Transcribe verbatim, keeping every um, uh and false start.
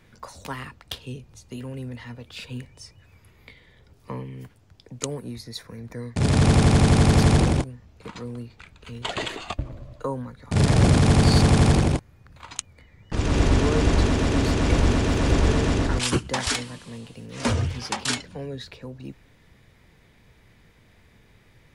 clap kids. They don't even have a chance. Um, don't use this flamethrower. It really is. Oh my god. I would definitely recommend getting this because it can almost kill people.